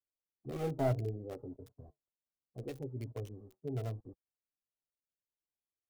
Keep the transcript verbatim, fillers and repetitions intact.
"No en parli", li va contestar. "Aquesta gilipolla gestió no l'han fet".